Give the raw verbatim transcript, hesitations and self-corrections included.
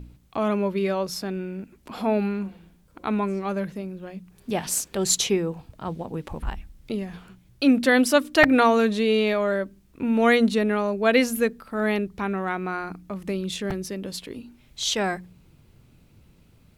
automobiles and home, among other things, right? Yes, those two are what we provide. Yeah. In terms of technology or more in general, what is the current panorama of the insurance industry? Sure.